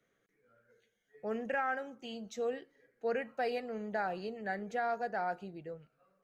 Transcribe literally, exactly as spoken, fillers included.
ஒன்றானும் தீஞ்சொல் பொருட்பயன் உண்டாயின் நன்றாக தாகிவிடும்.